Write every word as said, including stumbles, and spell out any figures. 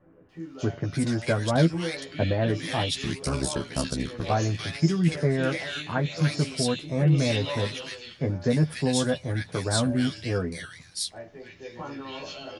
With Computers Done Right, a managed I T services company providing computer repair, I T support, and management in Venice, Florida, and surrounding areas.